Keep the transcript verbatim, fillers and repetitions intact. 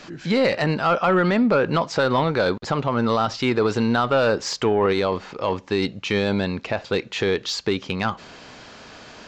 Yeah, and I, I remember not so long ago, sometime in the last year, there was another story of, of the German Catholic Church speaking up.